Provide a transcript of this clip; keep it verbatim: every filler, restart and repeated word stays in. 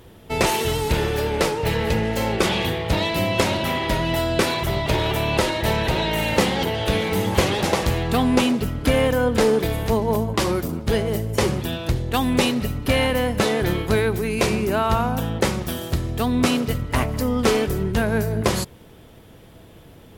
Don't mean to get a little forward with you. Don't mean to get ahead of where we are. Don't mean to act a little nervous.